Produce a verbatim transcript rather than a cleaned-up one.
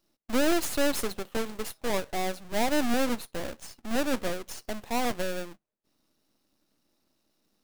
Various sources refer to the sport as water motorsports, motorboats, and powerboating.